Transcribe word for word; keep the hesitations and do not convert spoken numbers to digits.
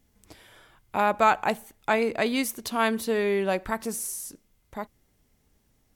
Uh, but I, th- I I used the time to like practice